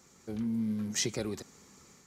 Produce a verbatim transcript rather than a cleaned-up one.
sikerült